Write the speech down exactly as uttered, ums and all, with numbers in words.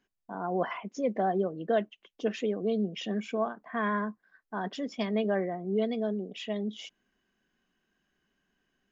呃，我还记得有一个，就是有个女生说，她呃之前那个人约那个女生去。